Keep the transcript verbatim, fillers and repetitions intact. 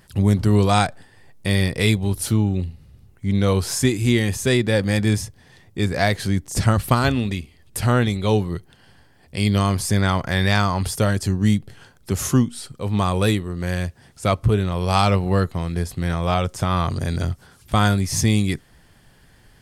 went through a lot, and able to, you know, sit here and say that, man, this is actually tur- finally turning over. And, you know what I'm saying? Now, and now I'm starting to reap the fruits of my labor, man. Because I put in a lot of work on this, man, a lot of time, and uh, finally seeing it